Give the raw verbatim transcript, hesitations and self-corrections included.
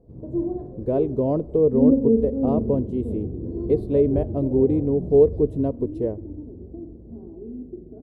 ਗੱਲ ਗਾਉਣ ਤੋਂ ਰੋਣ ਉੱਤੇ ਆ ਪਹੁੰਚੀ ਸੀ, ਇਸ ਲਈ ਮੈਂ ਅੰਗੂਰੀ ਨੂੰ ਹੋਰ ਕੁਝ ਨਾ ਪੁੱਛਿਆ।